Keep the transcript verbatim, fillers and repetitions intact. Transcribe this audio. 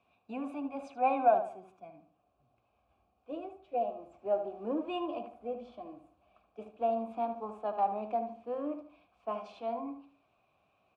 using this railroad system. These trains will be moving exhibitions displaying samples of American food, fashion,